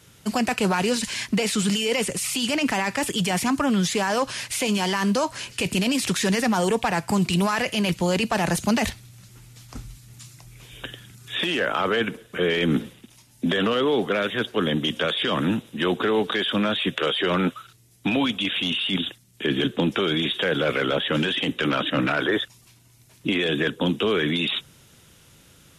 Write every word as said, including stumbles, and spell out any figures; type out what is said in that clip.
en cuenta que varios de sus líderes siguen en Caracas y ya se han pronunciado señalando que tienen instrucciones de Maduro para continuar en el poder y para responder. Sí, a ver, eh, de nuevo, gracias por la invitación. Yo creo que es una situación muy difícil desde el punto de vista de las relaciones internacionales y desde el punto de vista